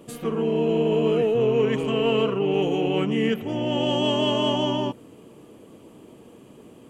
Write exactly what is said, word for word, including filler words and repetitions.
Строй хоронит он.